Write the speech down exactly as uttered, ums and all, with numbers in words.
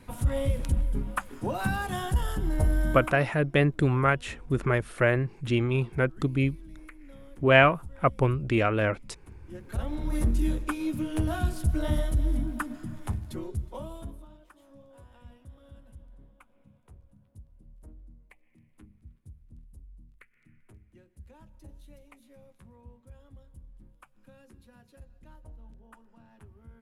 But I had been too much with my friend Jimmy not to be well upon the alert.